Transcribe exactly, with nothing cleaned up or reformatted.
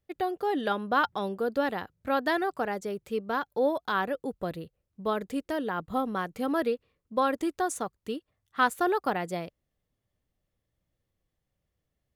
ଆଥଲେଟଙ୍କ ଲମ୍ବା ଅଙ୍ଗ ଦ୍ୱାରା ପ୍ରଦାନ କରାଯାଇଥିବା ଓ.ଆର୍. ଉପରେ ବର୍ଦ୍ଧିତ ଲାଭ ମାଧ୍ୟମରେ ବର୍ଦ୍ଧିତ ଶକ୍ତି ହାସଲ କରାଯାଏ ।